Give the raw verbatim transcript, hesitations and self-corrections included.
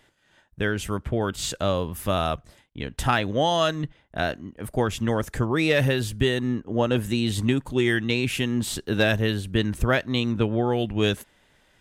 There's reports of uh, you know Taiwan. Uh, of course, North Korea has been one of these nuclear nations that has been threatening the world with